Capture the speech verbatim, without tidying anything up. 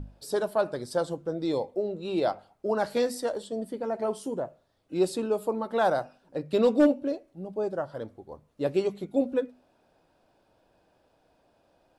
Hacer falta que sea suspendido un guía, una agencia, eso significa la clausura. Y decirlo de forma clara, el que no cumple no puede trabajar en Pucón. Y aquellos que cumplen